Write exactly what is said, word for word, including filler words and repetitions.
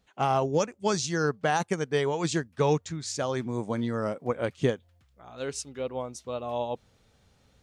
Uh, what was your, back in the day, what was your go-to celly move when you were a, a kid? Uh, there's some good ones, but I'll